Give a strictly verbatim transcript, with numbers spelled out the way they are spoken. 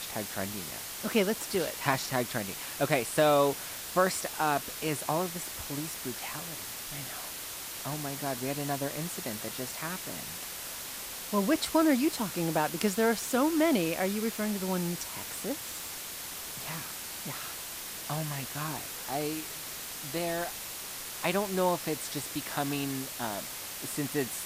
Hashtag trending it. Okay, let's do it. Hashtag trending. Okay, so first up is all of this police brutality. I know. Oh my God, we had another incident that just happened. Well, which one are you talking about? Because there are so many. Are you referring to the one in Texas? Yeah, yeah. Oh my God. I, there, I don't know if it's just becoming, um, since it's